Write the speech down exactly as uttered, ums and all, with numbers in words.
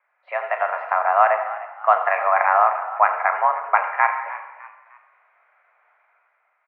de los restauradores contra el gobernador Juan Ramón Valcárcel.